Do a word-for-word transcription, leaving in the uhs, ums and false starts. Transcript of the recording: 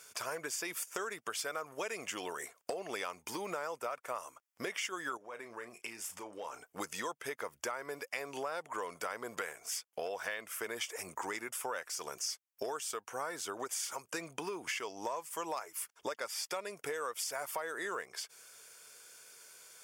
Time to save thirty percent on wedding jewelry, only on Blue Nile dot com. Make sure your wedding ring is the one with your pick of diamond and lab-grown diamond bands, all hand-finished and graded for excellence. Or surprise her with something blue she'll love for life, like a stunning pair of sapphire earrings.